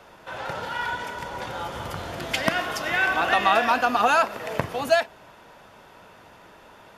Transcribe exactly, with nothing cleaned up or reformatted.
慢揼埋去，慢揼埋去啊！放聲！